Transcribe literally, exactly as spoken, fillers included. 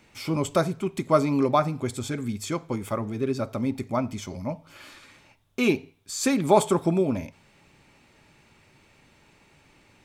sono stati tutti quasi inglobati in questo servizio, poi vi farò vedere esattamente quanti sono, e se il vostro comune